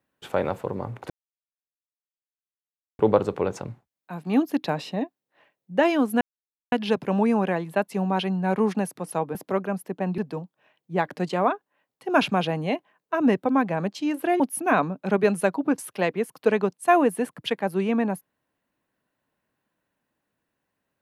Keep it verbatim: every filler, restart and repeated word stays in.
Fajna forma, którą bardzo polecam. A w międzyczasie dają znać, że promują realizację marzeń na różne sposoby. Z program stypendium. Jak to działa? Ty masz marzenie, a my pomagamy Ci je zrealizować nam, robiąc zakupy w sklepie, z którego cały zysk przekazujemy na